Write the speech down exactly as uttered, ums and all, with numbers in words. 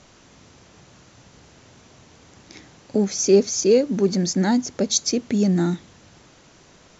у все все будем знать почти пьяна